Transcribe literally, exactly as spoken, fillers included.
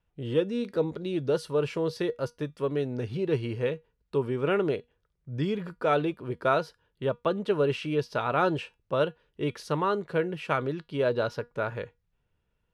यदि कंपनी दस वर्षों से अस्तित्व में नहीं रही है, तो विवरण में दीर्घकालिक विकास या पंचवर्षीय सारांश पर एक समान खंड शामिल किया जा सकता है।